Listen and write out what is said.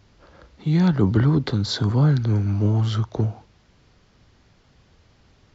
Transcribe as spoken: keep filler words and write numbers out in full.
я люблю танцевальную музыку